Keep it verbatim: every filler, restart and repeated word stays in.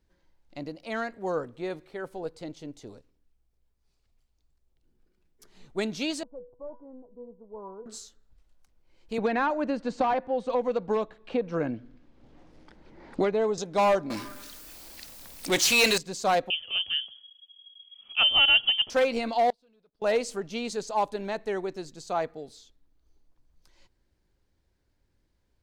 and an errant word. Give careful attention to it. When Jesus had spoken these words, he went out with his disciples over the brook Kidron, where there was a garden, which he and his disciples betrayed him also knew the place, for Jesus often met there with his disciples.